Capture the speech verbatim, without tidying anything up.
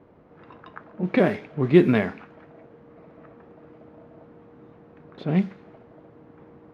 Okay, we're getting there. See?